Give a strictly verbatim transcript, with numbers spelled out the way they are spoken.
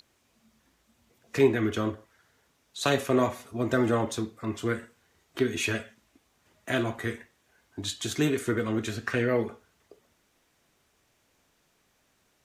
clean demijohn, siphon off one demijohn onto, onto it, give it a shake, airlock it, and just, just leave it for a bit longer just to clear out.